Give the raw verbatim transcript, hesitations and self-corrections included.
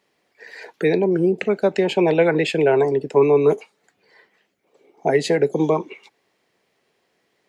അപ്പോൾ ഇതിൻ്റെ മീറ്ററൊക്കെ അത്യാവശ്യം നല്ല കണ്ടീഷനിലാണ്. എനിക്ക് തോന്നുന്നു ഒന്ന് അഴിച്ചെടുക്കുമ്പം